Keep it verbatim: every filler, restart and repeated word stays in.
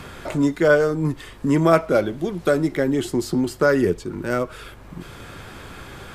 не мотали. Будут они, конечно, самостоятельные.